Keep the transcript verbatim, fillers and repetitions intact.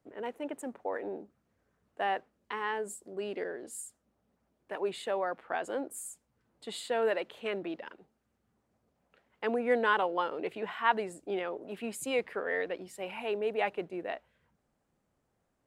And I think it's important that as leaders, that we show our presence to show that it can be done. And when you're not alone, if you have these, you know, if you see a career that you say, hey, maybe I could do that,